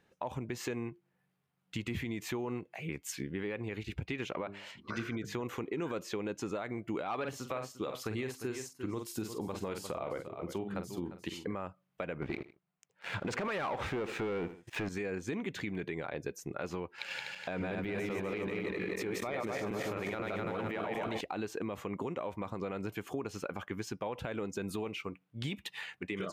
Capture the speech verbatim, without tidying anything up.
auch ein bisschen die Definition, hey, jetzt, wir werden hier richtig pathetisch, aber die Definition von Innovation, nicht zu sagen, du erarbeitest was, du abstrahierst es, du nutzt es, um was Neues zu arbeiten. Und so kannst du dich immer weiter bewegen. Und das kann man ja auch für, für, für sehr sinngetriebene Dinge einsetzen. Also, ähm, wenn wir jetzt darüber reden, C O zwei Emissionen, dann wollen wir auch nicht alles immer von Grund auf machen, sondern sind wir froh, dass es einfach gewisse Bauteile und Sensoren schon gibt, mit denen wir